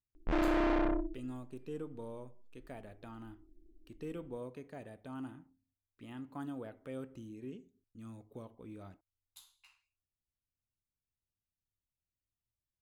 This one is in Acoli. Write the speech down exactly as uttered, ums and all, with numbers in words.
Pingo kitedo boo ki kado atona kitedo boo ki kado atona pien konyo wek pe otiri nyo okwok oyot.